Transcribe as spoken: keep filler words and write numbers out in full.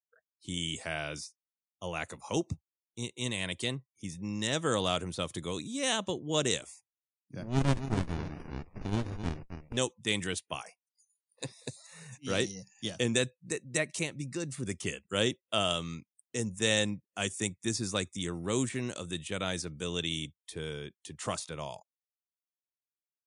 He has a lack of hope in, in Anakin. He's never allowed himself to go, yeah, but what if? Yeah. Nope, dangerous, bye. Right? Yeah, yeah. And that, that that can't be good for the kid, right? Um, and then I think this is like the erosion of the Jedi's ability to to trust at all.